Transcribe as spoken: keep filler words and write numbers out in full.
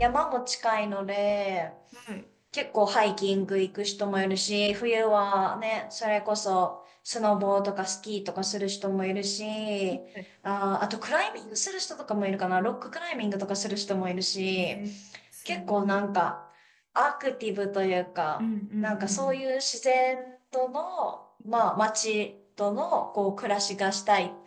山も近いので、はい。結構ハイキング行く人もいるし、冬はね、それこそスノボーとかスキーとかする人もいるし、はい。あー、あとクライミングする人とかもいるかな。ロッククライミングとかする人もいるし、えー、す結構なごい。んかアクティブというか、うんうんなんかそううん。いう自然との、まあ街とのこう暮らしがしたい